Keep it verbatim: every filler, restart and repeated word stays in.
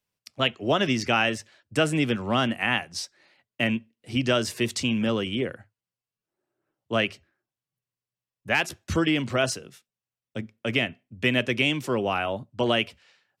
Like one of these guys doesn't even run ads and he does fifteen mil a year. Like that's pretty impressive. Like, again, been at the game for a while, but like